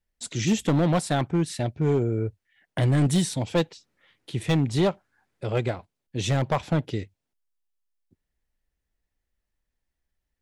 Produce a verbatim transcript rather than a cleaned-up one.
Parce que justement, moi, c'est un peu, c'est un peu euh, un indice en fait qui fait me dire, regarde, j'ai un parfum qui est